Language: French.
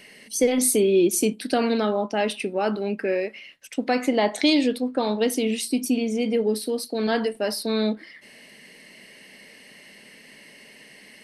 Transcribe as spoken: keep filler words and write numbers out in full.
Artificielle, c'est, c'est tout à mon avantage, tu vois. Donc, euh, je trouve pas que c'est de la triche. Je trouve qu'en vrai, c'est juste utiliser des ressources qu'on a de façon